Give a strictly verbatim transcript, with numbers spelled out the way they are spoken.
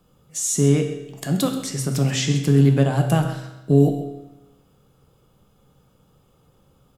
se intanto sia stata una scelta deliberata o